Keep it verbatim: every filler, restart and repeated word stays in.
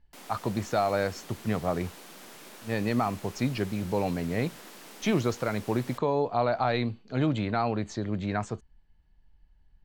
ako by sa ale stupňovali. Nie, nemám pocit, že by ich bolo menej. Či už zo strany politikov, ale aj ľudí na ulici, ľudí na sociálnych